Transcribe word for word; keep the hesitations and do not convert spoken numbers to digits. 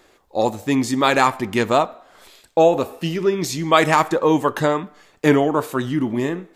all the things you might have to give up, all the feelings you might have to overcome in order for you to win.